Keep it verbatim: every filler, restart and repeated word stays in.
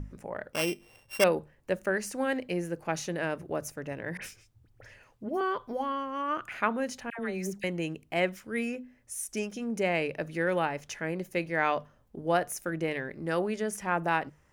for it, right? So the first one is the question of what's for dinner. Wah, wah. How much time are you spending every stinking day of your life trying to figure out what's for dinner? No, we just had that